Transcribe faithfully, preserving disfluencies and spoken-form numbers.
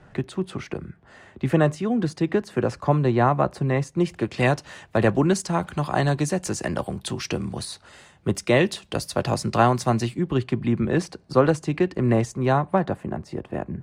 zuzustimmen. Die Finanzierung des Tickets für das kommende Jahr war zunächst nicht geklärt, weil der Bundestag noch einer Gesetzesänderung zustimmen muss. Mit Geld, das zweitausenddreiundzwanzig übrig geblieben ist, soll das Ticket im nächsten Jahr weiterfinanziert werden.